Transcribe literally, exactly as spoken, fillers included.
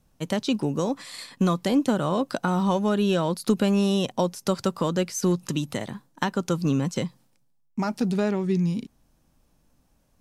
Meta či Google, no tento rok hovorí o odstúpení od tohto kódexu Twitter. Ako to vnímate? Má to dve roviny.